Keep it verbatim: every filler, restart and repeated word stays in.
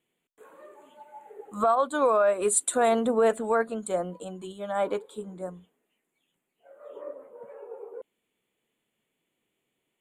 Val-de-Reuil is twinned with Workington in the United Kingdom.